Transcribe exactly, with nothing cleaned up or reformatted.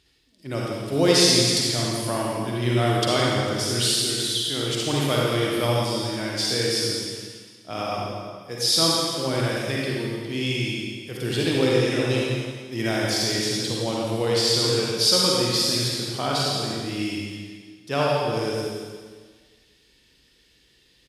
you know, the voice needs to come from, and you and I were talking about this, there's, there's, you know, there's twenty-five million felons in the United States, and uh, at some point I think it would be, if there's any way to interlink the United States into one voice so that some of these things could possibly be dealt with